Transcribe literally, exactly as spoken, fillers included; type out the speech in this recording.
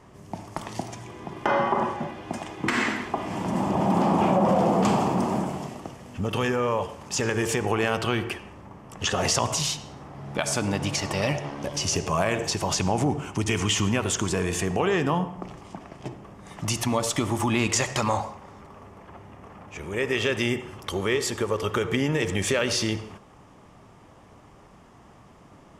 Notre dehors, si elle avait fait brûler un truc, je l'aurais senti. Personne n'a dit que c'était elle? Ben, si c'est pas elle, c'est forcément vous. Vous devez vous souvenir de ce que vous avez fait brûler, non? Dites-moi ce que vous voulez exactement. Je vous l'ai déjà dit. Trouvez ce que votre copine est venue faire ici.